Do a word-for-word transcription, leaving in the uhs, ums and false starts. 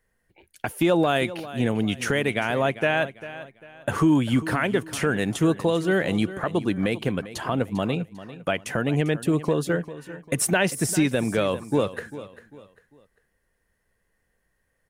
I feel like, you know, when you trade a guy like that, who you kind of turn into a closer and you probably make him a ton of money by turning him into a closer, it's nice to see them go, look,